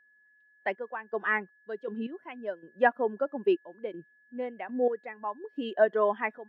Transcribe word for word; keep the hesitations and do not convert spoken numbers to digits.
Tại cơ quan công an, vợ chồng Hiếu khai nhận do không có công việc ổn định nên đã mua trang bóng khi Euro hai không